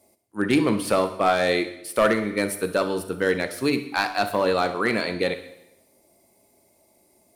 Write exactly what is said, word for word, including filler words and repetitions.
redeem himself by starting against the Devils the very next week at F L A Live Arena and getting